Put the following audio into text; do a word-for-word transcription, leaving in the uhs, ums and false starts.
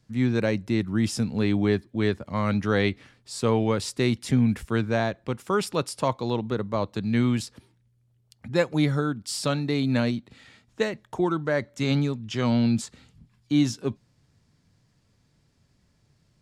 interview that I did recently with, with Andre, so uh, stay tuned for that. But first, let's talk a little bit about the news that we heard Sunday night, that quarterback Daniel Jones is a